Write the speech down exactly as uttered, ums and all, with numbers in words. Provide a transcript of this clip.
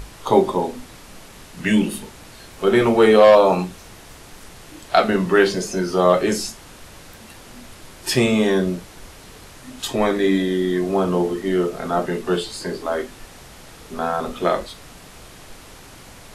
Coco, beautiful. But anyway, um, I've been breasting since uh, it's ten twenty-one over here, and I've been breasting since like nine o'clock.